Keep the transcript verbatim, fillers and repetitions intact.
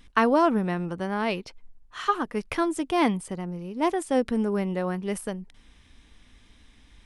I well remember the night. Hark, it comes again, said Emily. Let us open the window and listen.